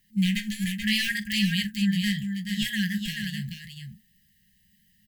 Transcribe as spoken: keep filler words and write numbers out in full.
நெடுந்தூர பிரயாணத்தை மேற்கொள்ளுதல் இயலாத காரியம்.